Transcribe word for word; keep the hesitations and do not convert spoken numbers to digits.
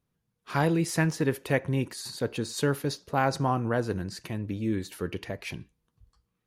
Highly sensitive techniques such as surface plasmon resonance can be used for detection.